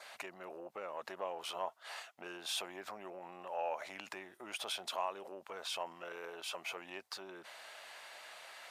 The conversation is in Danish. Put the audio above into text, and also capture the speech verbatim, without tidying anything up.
gennem Europa, og det var jo så med Sovjetunionen og hele det øst- og centrale Europa, som, som Sovjet